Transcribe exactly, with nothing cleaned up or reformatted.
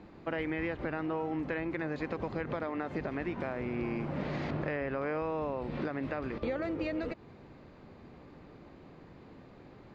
hora y media esperando un tren que necesito coger para una cita médica y eh, lo veo lamentable. Yo lo entiendo que